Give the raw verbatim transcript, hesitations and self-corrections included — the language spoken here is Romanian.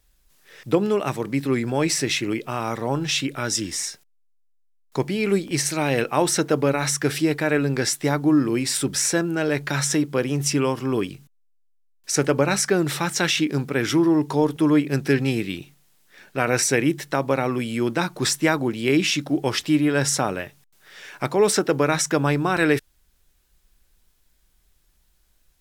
Domnul a vorbit lui Moise și lui Aaron și a zis: Copiii lui Israel au să tăbărască fiecare lângă steagul lui sub semnele casei părinților lui. Să tăbărască în fața și împrejurul cortului întâlnirii. La răsărit tabăra lui Iuda cu steagul ei și cu oștirile sale. Acolo să tăbărască mai marele